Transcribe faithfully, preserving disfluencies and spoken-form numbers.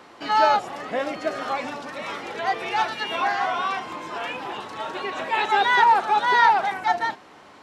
Just, Haley, just right here. Get your guys up top, up top!